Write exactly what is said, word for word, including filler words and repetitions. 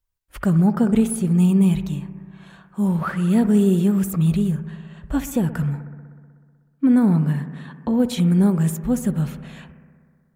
в комок агрессивной энергии. Ох, я бы ее усмирил по-всякому. Много, очень много способов